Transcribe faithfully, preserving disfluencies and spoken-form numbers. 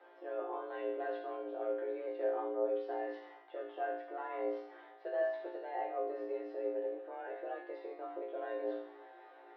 So online platforms or create your own websites to attract clients. So that's for today. I hope this is the answer you've been looking for. If you like this video, don't forget to like it.